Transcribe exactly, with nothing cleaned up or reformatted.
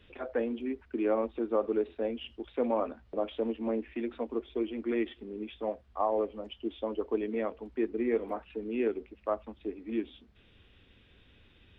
que atende crianças ou adolescentes por semana. Nós temos mãe e filha que são professores de inglês, que ministram aulas na instituição de acolhimento, um pedreiro, um marceneiro que faça um serviço.